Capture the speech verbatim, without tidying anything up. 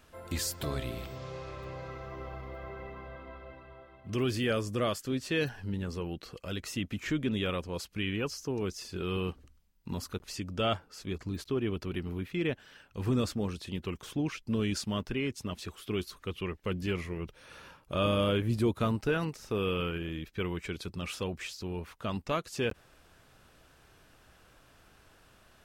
Истории. Друзья, здравствуйте. Меня зовут Алексей Пичугин. Я рад вас приветствовать. У нас, как всегда, светлые истории в это время в эфире. Вы нас можете не только слушать, но и смотреть на всех устройствах, которые поддерживают э, видеоконтент. И в первую очередь это наше сообщество ВКонтакте.